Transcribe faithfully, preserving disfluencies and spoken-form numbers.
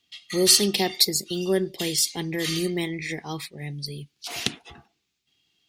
Wilson kept his England place under new manager Alf Ramsey.